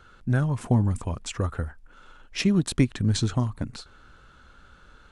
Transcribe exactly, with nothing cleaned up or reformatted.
Now a former thought struck her. She would speak to Missus Hawkins.